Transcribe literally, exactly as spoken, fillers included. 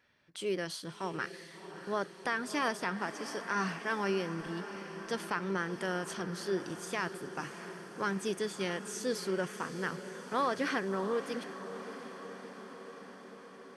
剧的时候嘛，我当下的想法就是啊，让我远离这繁忙的城市一下子吧，忘记这些世俗的烦恼，然后我就很融入进